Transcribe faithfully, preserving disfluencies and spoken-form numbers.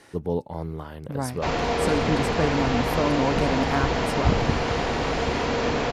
available online as right. well. So you can just play them on your phone or get an app as well.